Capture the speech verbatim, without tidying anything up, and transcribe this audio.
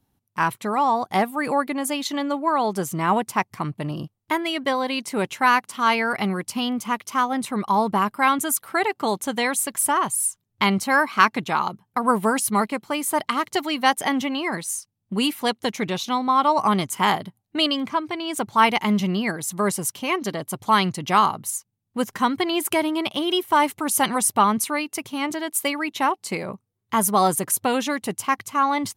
After all, every organization in the world is now a tech company, and the ability to attract, hire, and retain tech talent from all backgrounds is critical to their success. Enter HackaJob, a reverse marketplace that actively vets engineers. We flip the traditional model on its head, meaning companies apply to engineers versus candidates applying to jobs, with companies getting an eighty-five percent response rate to candidates they reach out to, as well as exposure to tech talent